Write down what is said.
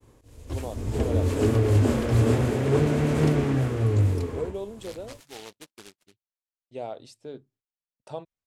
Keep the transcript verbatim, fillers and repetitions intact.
Bunu öyle olunca da ya işte tam